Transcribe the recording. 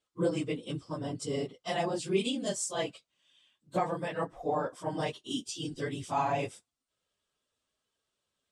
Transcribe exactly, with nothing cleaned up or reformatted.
really been implemented. And I was reading this like government report from like eighteen thirty-five